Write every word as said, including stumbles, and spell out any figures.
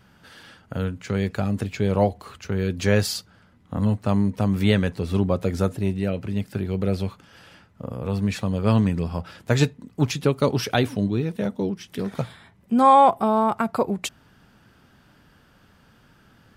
čo je country, čo je rock, čo je jazz. Áno, tam, tam vieme to zhruba tak zatriediť, ale pri niektorých obrazoch rozmýšľame veľmi dlho. Takže učiteľka už aj funguje ako učiteľka? No, uh, ako učiteľka.